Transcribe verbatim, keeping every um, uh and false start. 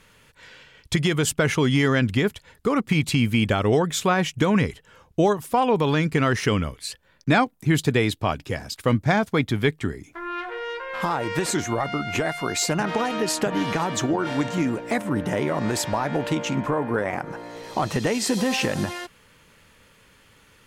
To give a special year-end gift, go to ptv.org slash donate or follow the link in our show notes. Now, here's today's podcast from Pathway to Victory. Hi, this is Robert Jeffress, and I'm glad to study God's Word with you every day on this Bible teaching program. On today's edition,